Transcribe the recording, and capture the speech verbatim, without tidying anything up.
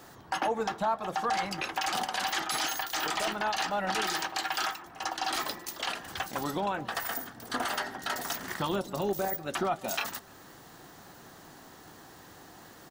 over the top of the frame. They're coming out from underneath. And we're going to lift the whole back of the truck up.